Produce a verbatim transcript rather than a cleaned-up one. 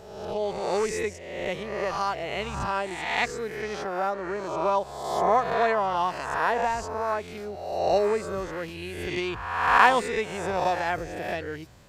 Cole always thinks that he can get hot at any time. He's an excellent finisher around the rim as well. Smart player on offense. High basketball I Q. Always knows where he needs to be. I also think he's an above-average defender. He